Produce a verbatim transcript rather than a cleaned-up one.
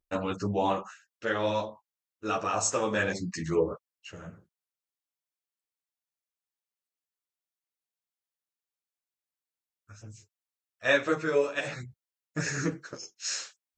è molto buono, però la pasta va bene tutti i giorni. Cioè, è proprio... È...